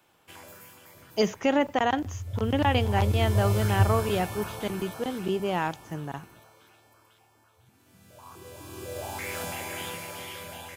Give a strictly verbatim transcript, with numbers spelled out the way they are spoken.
Ezkerretarantz tunelaren gainean dauden harrobiak uzten dituen bidea hartzen da.